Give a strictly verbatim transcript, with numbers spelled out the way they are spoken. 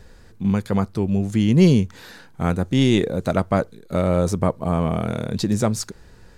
Merkamatur movie ni. Uh, tapi uh, tak dapat uh, sebab uh, Encik Nizam